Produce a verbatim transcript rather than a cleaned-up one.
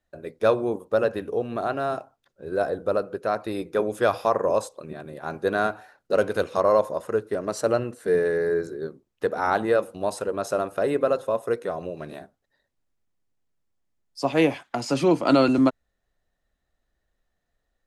ان الجو في بلدي الام انا، لا البلد بتاعتي الجو فيها حر اصلا. يعني عندنا درجة الحرارة في افريقيا مثلا في بتبقى عالية، في مصر مثلا، في اي بلد في افريقيا عموما يعني. صحيح. هسا شوف، انا لما